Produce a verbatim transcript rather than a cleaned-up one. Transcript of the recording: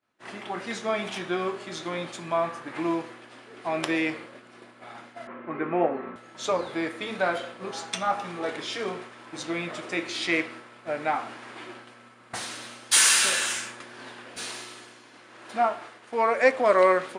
He, what he's going to do, he's going to mount the glue on the on the mold. So the thing that looks nothing like a shoe is going to take shape uh, now. So, now for Ecuador,